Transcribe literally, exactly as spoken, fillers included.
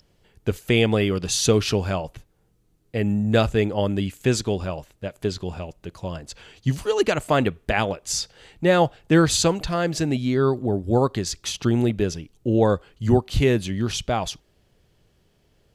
the family or the social health, and nothing on the physical health. That physical health declines. You've really got to find a balance. Now, there are some times in the year where work is extremely busy, or your kids or your spouse